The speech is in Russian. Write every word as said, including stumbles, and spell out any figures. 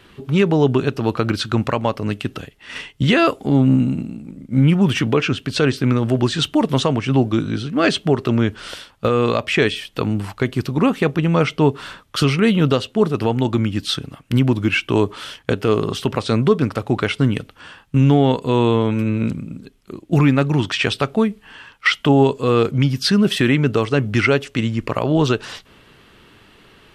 Не было бы этого, как говорится, компромата на Китай. Я, не будучи большим специалистом именно в области спорта, но сам очень долго занимаюсь спортом и общаюсь там в каких-то кругах, я понимаю, что, к сожалению, да, спорт – это во многом медицина. Не буду говорить, что это сто процентов допинг, такого, конечно, нет. Но уровень нагрузок сейчас такой, что медицина все время должна бежать впереди паровоза.